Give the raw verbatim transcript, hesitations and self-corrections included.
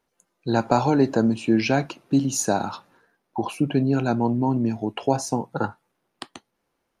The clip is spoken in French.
La parole est à Monsieur Jacques Pélissard, pour soutenir l'amendement numéro trois cent un.